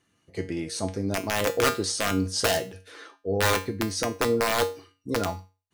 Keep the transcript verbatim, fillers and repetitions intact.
It could be something that my oldest son said, or it could be something that, you know,